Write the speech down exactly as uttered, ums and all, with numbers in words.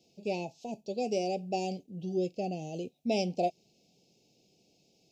che ha fatto cadere ben due canali, mentre